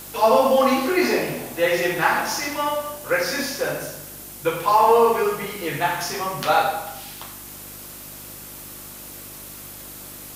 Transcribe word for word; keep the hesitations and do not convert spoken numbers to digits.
power won't increase anymore. There is a maximum resistance. The power will be a maximum value.